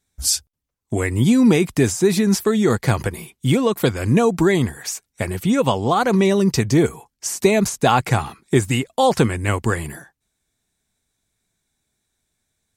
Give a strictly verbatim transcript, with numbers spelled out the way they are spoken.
When you make decisions for your company, you look for the no-brainers. And if you have a lot of mailing to do, Stamps dot com is the ultimate no-brainer.